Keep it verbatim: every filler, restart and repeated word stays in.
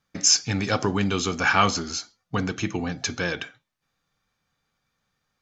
lights in the upper windows of the houses when the people went to bed.